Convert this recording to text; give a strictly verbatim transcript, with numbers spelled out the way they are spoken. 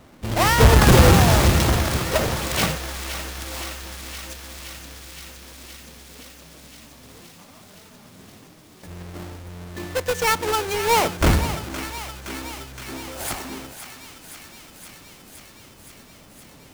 Put this apple on your head.